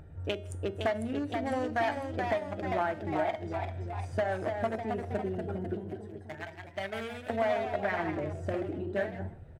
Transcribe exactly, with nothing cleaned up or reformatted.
It's, it's unusual that they haven't arrived yet, so apologies for the inconvenience with that. There is a way around this so that you don't have